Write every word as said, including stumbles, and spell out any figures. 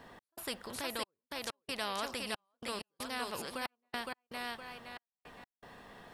dịch cũng thay đổi. Thay đổi khi đó tình hình xung đột Nga và Ukraine